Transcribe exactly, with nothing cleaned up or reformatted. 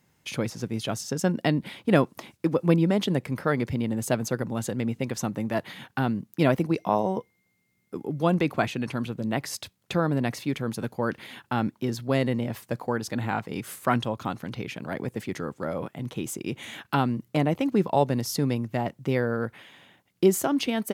choices of these justices. And, and you know, when you mentioned the concurring opinion in the Seventh Circuit, Melissa, it made me think of something that, um, you know, I think we all, one big question in terms of the next term and the next few terms of the court um, is when and if the court is going to have a frontal confrontation, right, with the future of Roe and Casey. Um, and I think we've all been assuming that there is some chance